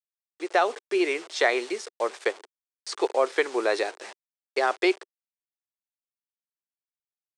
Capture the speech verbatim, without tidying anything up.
Without parent child is orphan, इसको orphan बोला जाता है। यहाँ पे एक